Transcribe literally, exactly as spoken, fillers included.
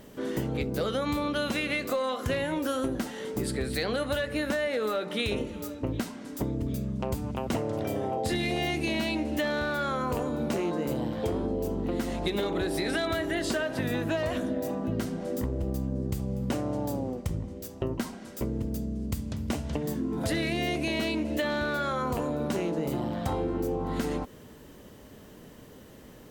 Que todo mundo vive correndo, esquecendo pra que veio aqui. Diga então, baby, que não precisa mais deixar de viver. Diga então, baby.